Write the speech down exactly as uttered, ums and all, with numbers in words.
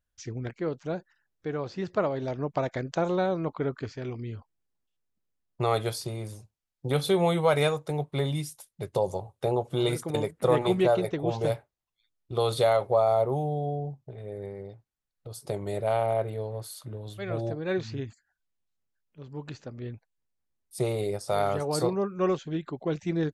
sí, una que otra, pero sí es para bailar, ¿no? Para cantarla no creo que sea lo mío. No, yo sí. Yo soy muy variado, tengo playlist de todo. Tengo A ver, playlist de como de cumbia, electrónica, ¿quién de te gusta? cumbia. Los Yaguarú, eh, los Temerarios, los Bueno, los Temerarios sí, Bukis. los Bukis también. Sí, o Los sea, Yaguarú so- no, no los ubico. ¿Cuál tiene,